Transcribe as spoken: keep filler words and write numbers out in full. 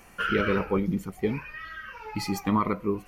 de la polinización y sistema reproductivo.